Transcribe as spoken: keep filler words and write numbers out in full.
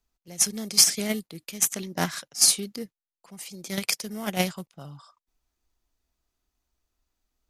La zone industrielle de Kestelbach Sud confine directement à l'aéroport.